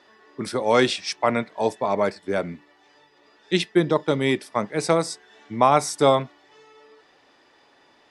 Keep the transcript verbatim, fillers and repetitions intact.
und für euch spannend aufbearbeitet werden. Ich bin Doktor Med Frank Essers, Master